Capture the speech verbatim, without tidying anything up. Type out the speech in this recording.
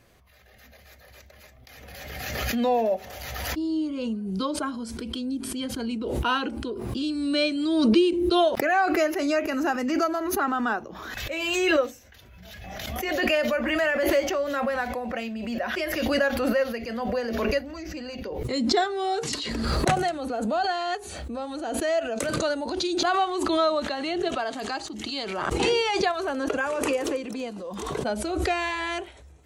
No. Miren, dos ajos pequeñitos y ha salido harto y menudito. Creo que el señor que nos ha vendido no nos ha mamado. En hilos. Siento que por primera vez he hecho una buena compra en mi vida. Tienes que cuidar tus dedos de que no vuele porque es muy filito. Echamos, ponemos las bolas. Vamos a hacer refresco de mocochinchi. Lavamos con agua caliente para sacar su tierra. Y echamos a nuestra agua que ya está hirviendo. Azúcar.